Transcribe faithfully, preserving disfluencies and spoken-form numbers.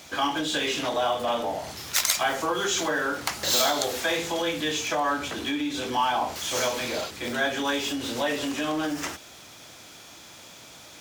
compensation allowed by law. I further swear that I will faithfully discharge the duties of my office. So help me God. Congratulations, and ladies and gentlemen,